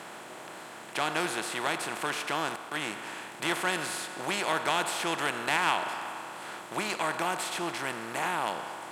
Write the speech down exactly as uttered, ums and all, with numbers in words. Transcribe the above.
John knows this. He writes in First John three, dear friends, we are God's children now. We are God's children now.